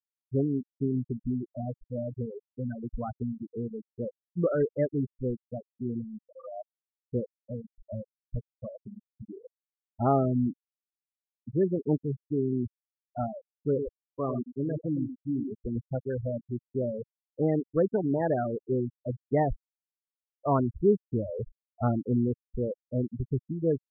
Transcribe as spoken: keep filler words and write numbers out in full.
didn't seem to be as fragile when I was watching the older clips, or at least the like C N N clips of of Tucker Carlson. Um, here's an interesting uh clip from M S N B C when Tucker had his show, and Rachel Maddow is a guest on his show um in this clip, and because she does